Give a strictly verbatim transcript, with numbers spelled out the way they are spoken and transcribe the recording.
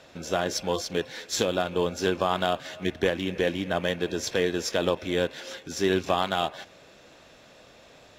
Seismus mit Sörlando und Silvana mit Berlin. Berlin am Ende des Feldes galoppiert. Silvana